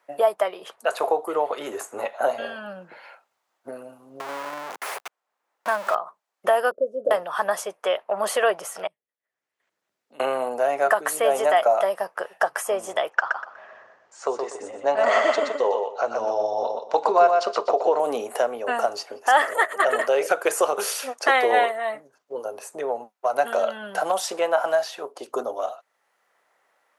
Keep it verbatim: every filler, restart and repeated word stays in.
焼いたり。あ、チョコクロいいですね。はい、うん、うん。なんか大学時代の話って面白いですね。うん、大学時代、学生時代、大学学生時代か。うん、そうですね。なんかちょっとあの僕はちょっと心に痛みを感じるんですけど、うん、あの大学そうちょっとはいはい、はい、そうなんです。でもまあなんか楽しげな話を聞くのは